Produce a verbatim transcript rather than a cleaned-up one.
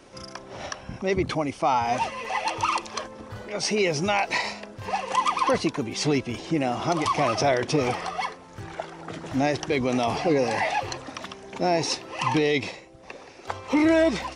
maybe twenty-five, because he is not, first he could be sleepy, you know, I'm getting kind of tired too. Nice big one though, look at there. Nice big red